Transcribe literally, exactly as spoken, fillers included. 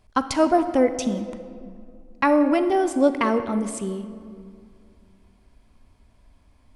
October thirteenth. Our windows look out on the sea.